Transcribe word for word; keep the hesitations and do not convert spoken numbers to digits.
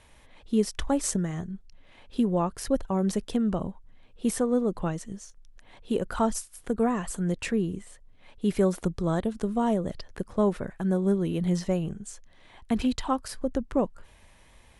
He is twice a man. He walks with arms akimbo. He soliloquizes. He accosts the grass and the trees. He feels the blood of the violet, the clover, and the lily in his veins. And he talks with the brook.